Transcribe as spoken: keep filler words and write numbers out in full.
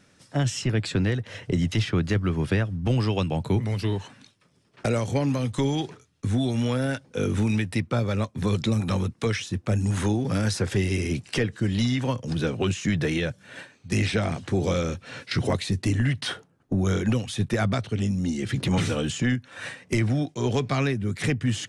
Insurrectionnel, édité chez Au Diable Vauvert. Bonjour Juan Branco. Bonjour. Alors Juan Branco, vous au moins, euh, vous ne mettez pas votre langue dans votre poche, c'est pas nouveau, hein, ça fait quelques livres, on vous a reçu d'ailleurs déjà pour, euh, je crois que c'était Lutte, ou euh, non, c'était Abattre l'ennemi, effectivement vous avez reçu, et vous reparlez de Crépuscule,